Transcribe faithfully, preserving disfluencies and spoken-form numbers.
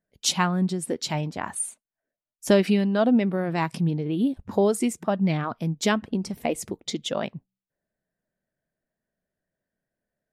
challenges that change us. So if you're not a member of our community, pause this pod now and jump into Facebook to join.